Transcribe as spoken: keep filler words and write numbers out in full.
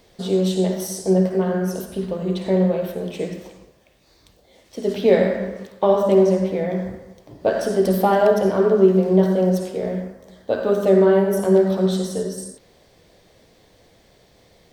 Jewish myths and the commands of people who turn away from the truth. To the pure, all things are pure, but to the defiled and unbelieving nothing is pure, but both their minds and their consciences